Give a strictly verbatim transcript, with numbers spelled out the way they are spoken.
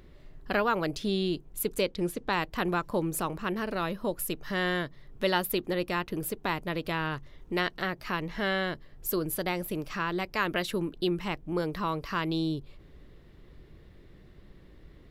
ระหว่างวันที่ สิบเจ็ดถึงสิบแปด ธันวาคม สองพันห้าร้อยหกสิบห้า เวลา สิบนาฬิกา ถึง สิบแปดนาฬิกา ณ อาคาร ห้า ศูนย์แสดงสินค้าและการประชุม Impact เมืองทองธานี